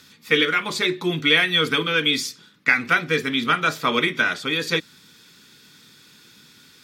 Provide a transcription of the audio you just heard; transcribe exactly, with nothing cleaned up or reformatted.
Celebramos el cumpleaños de uno de mis cantantes, de mis bandas favoritas. Hoy es el